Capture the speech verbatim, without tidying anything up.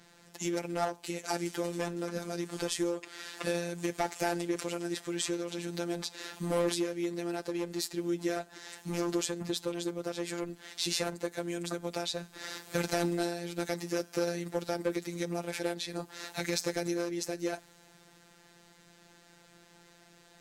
hivernal que habitualment la, la Diputació eh, ve pactant i ve posant a disposició dels ajuntaments. Molts ja havien demanat, havíem distribuït ja mil dues-centes tones de potassa, això són seixanta camions de potassa, per tant eh, és una quantitat eh, important perquè tinguem la referència, no? Aquesta quantitat havia estat ja